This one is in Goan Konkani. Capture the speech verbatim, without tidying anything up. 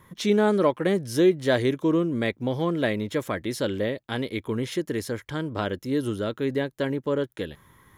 चीनान रोखडेंच जैत जाहीर करून मॅकमहोन लायनीच्या फाटीं सरले आनी एकुणीसशें त्रेसठांत भारतीय झुजा कैद्यांक तांणी परत केले.